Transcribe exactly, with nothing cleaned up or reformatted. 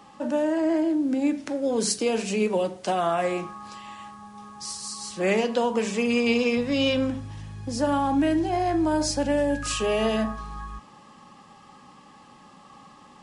Mi pustje život taj, sve dok živim, za me nema sreće.